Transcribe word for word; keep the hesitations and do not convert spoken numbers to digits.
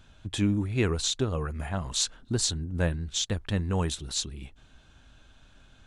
to hear a stir in the house, listened, then stepped in noiselessly.